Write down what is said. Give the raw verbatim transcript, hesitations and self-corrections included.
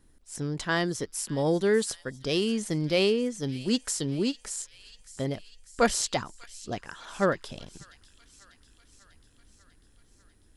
Sometimes it smolders for days and days and weeks and weeks. Then it bursts out like a hurricane.